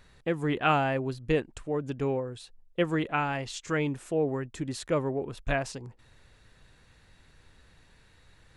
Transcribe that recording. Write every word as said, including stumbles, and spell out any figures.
Every eye was bent toward the doors. Every eye strained forward to discover what was passing.